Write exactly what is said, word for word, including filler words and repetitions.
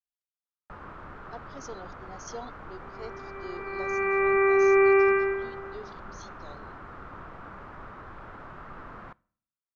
Après son ordination, le prêtre de Las Infantas n'écrivit plus d'œuvres musicales.